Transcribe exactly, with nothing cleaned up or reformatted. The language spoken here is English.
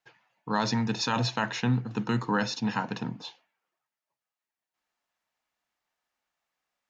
raising the dissatisfaction of the Bucharest inhabitants.